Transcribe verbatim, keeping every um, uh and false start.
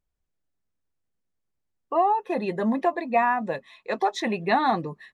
Ô, querida, muito obrigada. Eu tô te ligando